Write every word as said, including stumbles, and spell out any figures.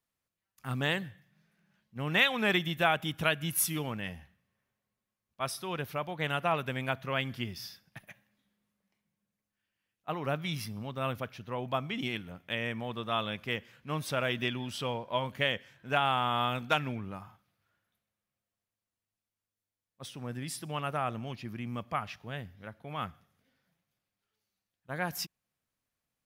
Amen? Non è un'eredità di tradizione. Pastore, fra poco è Natale, ti vengo a trovare in chiesa. Allora avvisimi, in modo tale che faccio trovare un bambiniello, in modo tale che non sarai deluso, ok, da, da nulla. Pastore, ma avete visto buon Natale, mo ci avremo Pasqua, eh? Mi raccomando. Ragazzi,